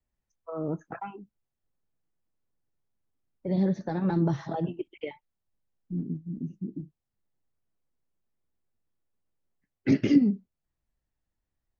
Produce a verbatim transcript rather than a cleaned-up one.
Eh, sekarang jadi harus sekarang nambah lagi gitu ya. Mm.